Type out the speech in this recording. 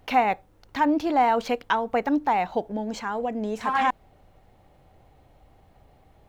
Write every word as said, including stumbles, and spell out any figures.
แขกท่านที่แล้วเช็คเอาท์ไปตั้งแต่หกโมงเช้าวันนี้ค่ะ